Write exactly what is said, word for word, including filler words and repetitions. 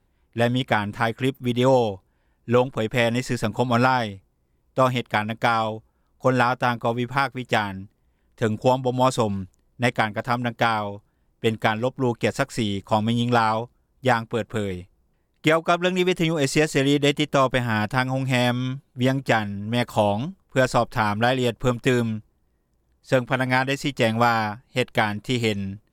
และมีการถ่ายคลิปวิดีโอลงเผยแพร่ในสื่อสังคมออนไลน์ต่อเหตุการณ์ดังกล่าวคนลาวต่างก็วิพากษ์วิจารณ์ถึงความบ่เหมาะสมในการกระทำดังกล่าวเป็นการลบหลู่เกียรติศักดิ์ศรีของแม่หญิงลาวอย่างเปิดเผยเกี่ยวกับเรื่องนี้วิทยุเอเชียเสรีได้ติดต่อไปหาทางโรงแรมเวียงจันทน์แม่ของเพื่อสอบถามรายละเอียดเพิ่มเติมซึ่งพนักงานได้ชี้แจงว่าเหตุการณ์ที่เห็น